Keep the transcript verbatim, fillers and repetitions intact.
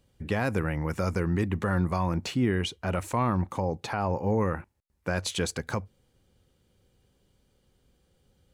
gathering with other Midburn volunteers at a farm called Tal Or. That's just a couple